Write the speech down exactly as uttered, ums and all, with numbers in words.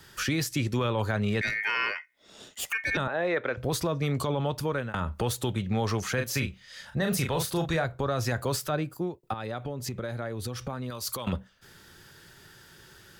V šiestich dueloch ani jeden. Skupina E je pred posledným kolom otvorená. Postúpiť môžu všetci. Nemci postúpia, ak porazia Kostariku a Japonci prehrajú so Španielskom.